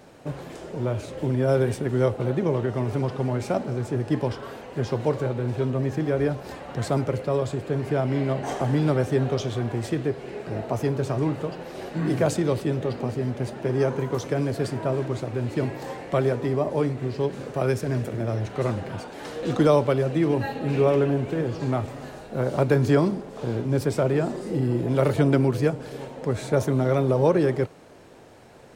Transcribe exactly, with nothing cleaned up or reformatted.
Las unidades de cuidados paliativos, lo que conocemos como E S A P, es decir, equipos de soporte de atención domiciliaria, pues han prestado asistencia a mil novecientos sesenta y siete eh, pacientes adultos y casi doscientos pacientes pediátricos que han necesitado pues, atención paliativa o incluso padecen enfermedades crónicas. El cuidado paliativo, indudablemente, es una eh, atención eh, necesaria y en la región de Murcia pues, se hace una gran labor y hay que